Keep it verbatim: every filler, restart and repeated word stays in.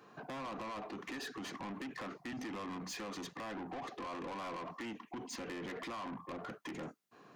Vanad avatud keskus on pikalt pildil olnud seoses praegu kohtu all oleva Priit Kutsari reklaamplakatiga.